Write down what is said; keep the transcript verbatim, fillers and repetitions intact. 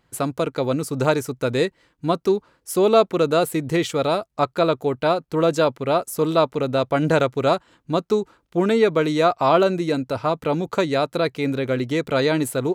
ಸಂಪರ್ಕವನ್ನು ಸುಧಾರಿಸುತ್ತದೆ ಮತ್ತು ಸೋಲಾಪುರದ ಸಿದ್ಧೇಶ್ವರ, ಅಕ್ಕಲಕೋಟ, ತುಳಜಾಪುರ, ಸೊಲ್ಲಾಪುರದ ಪಂಢರಪುರ ಮತ್ತು ಪುಣೆಯ ಬಳಿಯ ಆಳಂದಿಯಂತಹ ಪ್ರಮುಖ ಯಾತ್ರಾ ಕೇಂದ್ರಗಳಿಗೆ ಪ್ರಯಾಣಿಸಲು